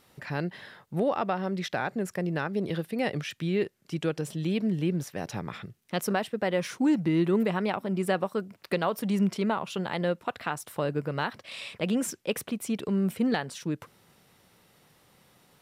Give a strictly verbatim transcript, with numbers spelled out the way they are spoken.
kann. Wo aber haben die Staaten in Skandinavien ihre Finger im Spiel, die dort das Leben lebenswerter machen? Ja, zum Beispiel bei der Schulbildung. Wir haben ja auch in dieser Woche genau zu diesem Thema auch schon eine Podcast-Folge gemacht. Da ging es explizit um Finnlands Schulpolitik.